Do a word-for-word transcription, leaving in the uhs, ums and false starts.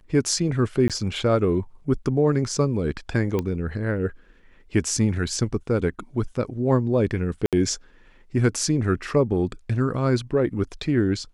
He had seen her face in shadow, with the morning sunlight tangled in her hair. He had seen her sympathetic, with that warm light in her face. He had seen her troubled, and her eyes bright with tears.